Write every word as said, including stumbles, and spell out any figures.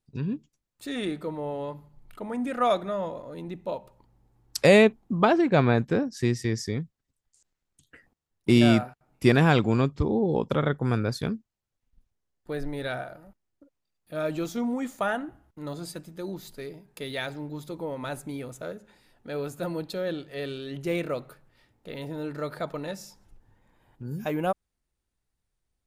Ujú. Sí, como, como indie rock, ¿no? O indie pop. Eh, básicamente, sí, sí, sí. ¿Y Ya, tienes alguno tú, otra recomendación? pues mira, ah, yo soy muy fan, no sé si a ti te guste, que ya es un gusto como más mío, ¿sabes? Me gusta mucho el, el J-rock, que viene siendo el rock japonés. Mm. Hay una